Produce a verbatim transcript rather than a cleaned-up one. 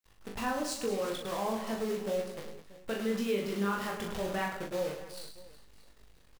The palace doors were all heavily bolted, but Medea did not have to pull back the bolts.